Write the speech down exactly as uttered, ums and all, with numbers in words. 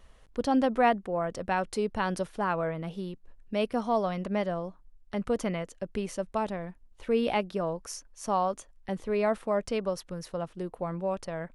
Put on the breadboard about two pounds of flour in a heap. Make a hollow in the middle, and put in it a piece of butter, three egg yolks, salt, and three or four tablespoonfuls of lukewarm water.